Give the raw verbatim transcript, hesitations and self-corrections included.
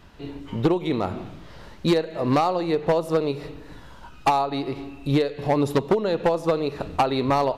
drugima. Jer malo je pozvanih, ali je, odnosno puno je pozvanih, ali malo